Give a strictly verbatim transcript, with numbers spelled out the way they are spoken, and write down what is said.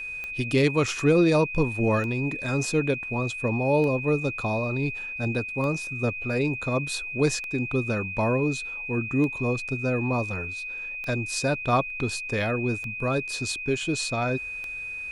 He gave a shrill yelp of warning, answered at once from all over the colony, and at once the playing cubs whisked into their burrows or drew close to their mothers, and sat up to stare with bright suspicious eyes